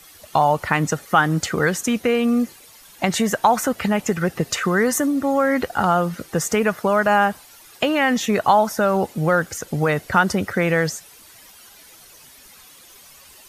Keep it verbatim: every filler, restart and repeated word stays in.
all kinds of fun touristy things. And she's also connected with the tourism board of the state of Florida. And she also works with content creators.